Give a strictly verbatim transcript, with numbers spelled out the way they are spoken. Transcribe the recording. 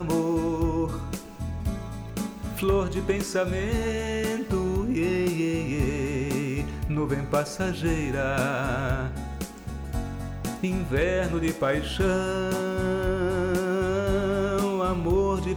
amor, flor de pensamento, yeah, yeah, yeah. Nuvem passageira, inverno de paixão, amor de